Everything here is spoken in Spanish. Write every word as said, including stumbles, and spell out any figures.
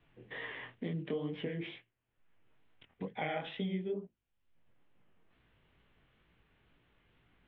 Entonces, pues, ha sido